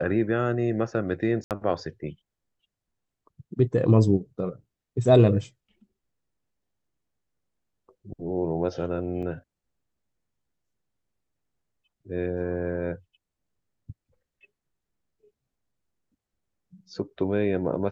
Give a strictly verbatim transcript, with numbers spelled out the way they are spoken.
قريب يعني مثلا ميتين وسبعة وستين. بت- مظبوط تمام. اسألنا يا باشا. نقول مثلا آه، ستمية م-